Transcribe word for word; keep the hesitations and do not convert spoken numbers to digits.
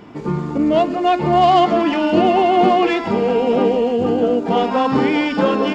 На знакомую улицу позабыть он не